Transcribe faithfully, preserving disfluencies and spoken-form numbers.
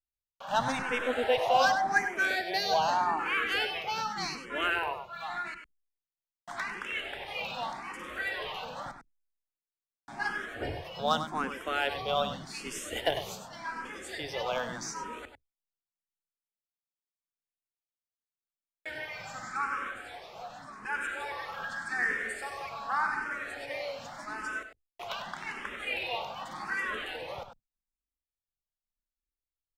How many people did they say? one point five million. Wow. And counting. Wow. one point five million, she says. She's hilarious.